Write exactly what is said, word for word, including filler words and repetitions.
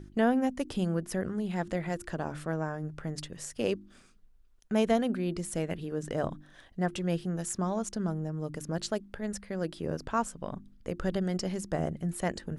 Knowing that the king would certainly have their heads cut off for allowing the prince to escape, they then agreed to say that he was ill, and after making the smallest among them look as much like Prince Curlicue as possible, they put him into his bed and sent to